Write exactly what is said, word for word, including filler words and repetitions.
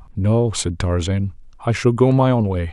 "No," said Tarzan. "I shall go my own way.